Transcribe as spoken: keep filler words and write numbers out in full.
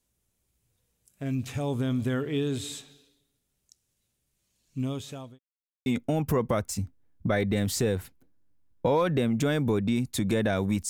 and tell them there is no salvation. In own property by themselves, or them join body together with